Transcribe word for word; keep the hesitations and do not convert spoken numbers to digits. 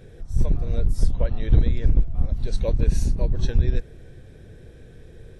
Something that's quite new to me, and I've just got this opportunity.